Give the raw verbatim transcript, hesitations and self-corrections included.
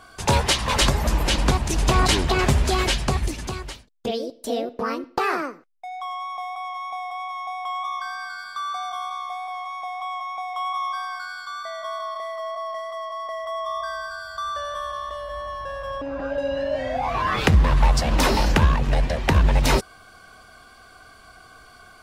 Three, two, one, go!